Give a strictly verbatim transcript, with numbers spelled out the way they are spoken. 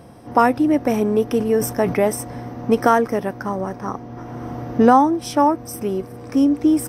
Party में पहनने के लिए उसका ड्रेस निकाल कर रखा हुआ था। लॉन्ग शॉर्ट स्लीव कीमती